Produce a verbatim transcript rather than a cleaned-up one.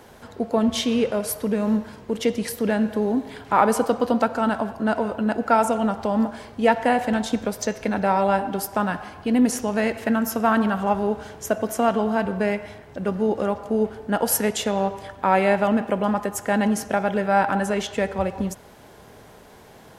ukončí studium určitých studentů a aby se to potom také neukázalo na tom, jaké finanční prostředky nadále dostane. Jinými slovy, financování na hlavu se po celé dlouhé doby, dobu roku neosvědčilo a je velmi problematické, není spravedlivé a nezajišťuje kvalitní vzdělání.